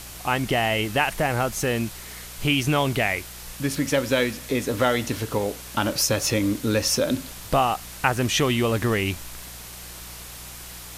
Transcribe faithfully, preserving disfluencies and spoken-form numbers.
I'm gay. That's Dan Hudson. He's non-gay. This week's episode is a very difficult and upsetting listen. But, as I'm sure you'll agree,